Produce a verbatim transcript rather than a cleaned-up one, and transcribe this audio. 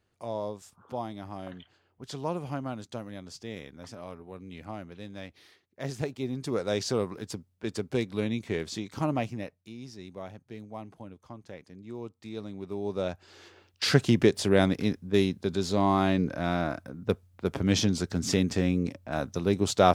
of buying a home, which a lot of homeowners don't really understand. They say, "Oh, I want a new home," but then they, as they get into it, they sort of it's a it's a big learning curve. So you're kind of making that easy by being one point of contact, and you're dealing with all the tricky bits around the the, the design, uh, the the permissions, the consenting, uh, the legal stuff.